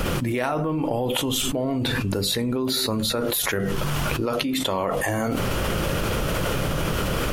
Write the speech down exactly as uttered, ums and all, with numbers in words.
The album also spawned the singles "Sunset Strip", "Lucky Star" and